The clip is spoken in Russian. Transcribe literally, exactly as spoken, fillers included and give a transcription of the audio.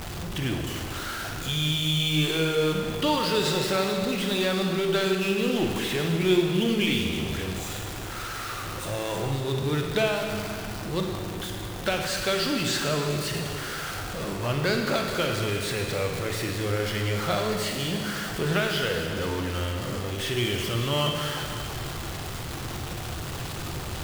триумф. И э, тоже со стороны Путина я наблюдаю не неловкость, я наблюдаю глумление прямое. А он вот говорит, да, вот так скажу и схавайте. Ванденко отказывается это, простите выражение, хавать и возражает довольно серьезно. Но